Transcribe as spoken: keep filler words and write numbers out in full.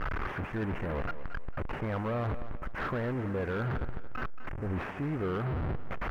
security camera, a camera, transmitter, the receiver,